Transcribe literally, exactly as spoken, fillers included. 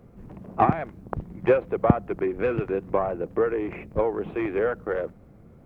I'm just about to be visited by the British Overseas Aircraft